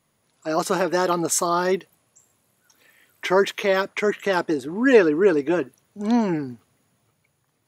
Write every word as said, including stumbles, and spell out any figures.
I also have that on the side. Church cap. Church cap is really, really good. Mmm.